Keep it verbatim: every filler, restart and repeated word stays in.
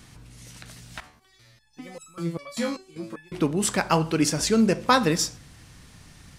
Seguimos con más información. Un proyecto busca autorización de padres